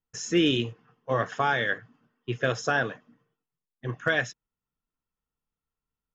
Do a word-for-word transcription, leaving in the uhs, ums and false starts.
A sea or a fire? He fell silent, impressed